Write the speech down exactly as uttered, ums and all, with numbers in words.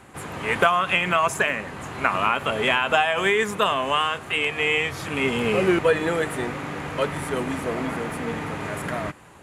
You don't innocent. Now after you by wisdom won't finish me. Everybody know it. All this your wisdom, wisdom to me.